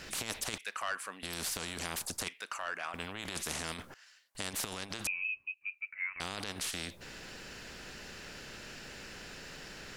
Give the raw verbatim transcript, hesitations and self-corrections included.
can't take the card from you, so you have to take the card out and read it to him. And so Linda out, and she